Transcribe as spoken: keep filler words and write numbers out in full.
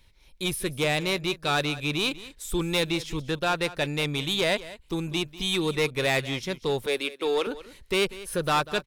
इस गैह्‌ने दी कारीगिरी सुन्ने दी शुद्धता दे कन्नै मिलियै तुं'दी धीऊ दे ग्रेजुएशन तोह्फे दी टौह्र ते सदाकत